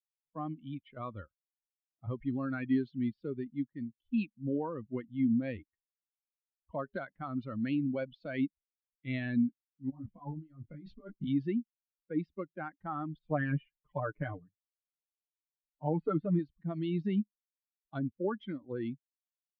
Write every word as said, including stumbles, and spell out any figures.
from each other. I hope you learn ideas from me so that you can keep more of what you make. Clark dot com is our main website, and you want to follow me on Facebook? Easy. Facebook dot com slash Clark Howard. Also, something that's become easy. Unfortunately,